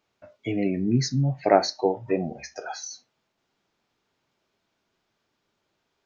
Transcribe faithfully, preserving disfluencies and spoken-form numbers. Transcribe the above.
en el mismo frasco de muestras.